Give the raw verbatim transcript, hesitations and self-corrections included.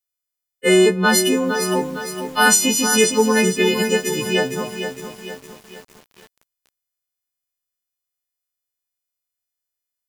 Así que como la inteligencia artificial.